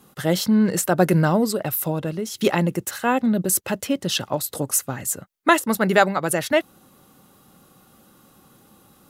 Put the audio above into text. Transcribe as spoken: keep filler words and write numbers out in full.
Brechen ist aber genauso erforderlich wie eine getragene bis pathetische Ausdrucksweise. Meist muss man die Werbung aber sehr schnell...